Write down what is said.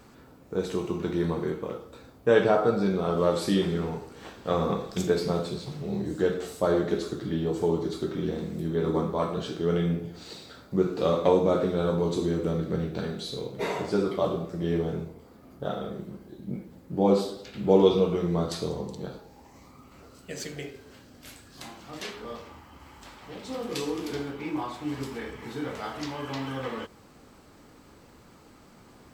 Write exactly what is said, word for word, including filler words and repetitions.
West who took the game away. But yeah, it happens in, I've, I've seen, you know, uh, in test matches, you know, you get five wickets quickly or four wickets quickly and you get a one partnership. Even in with uh, our batting lineup also, we have done it many times. So it's just a part of the game, and yeah, balls, ball was not doing much, so yeah. Yes, Sydney. Uh, uh, what sort of role is the team asking you to play? Is it a batting all rounder or